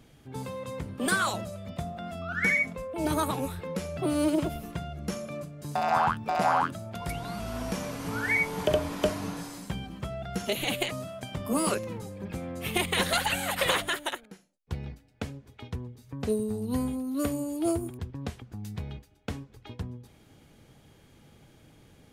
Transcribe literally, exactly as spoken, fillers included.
No! No! Mm. Good!